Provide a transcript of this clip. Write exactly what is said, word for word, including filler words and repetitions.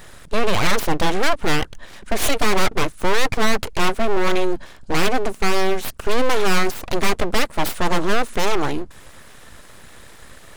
Daddy Alpha did her part, for she got up by four o'clock every morning, lighted the fires, cleaned the house, and got the breakfast for the whole family.